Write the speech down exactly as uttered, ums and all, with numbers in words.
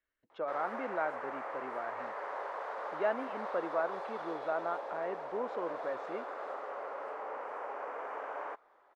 चौरानवे लाख गरीब परिवार हैं, यानी इन परिवारों की रोजाना आय दो सौ रुपए से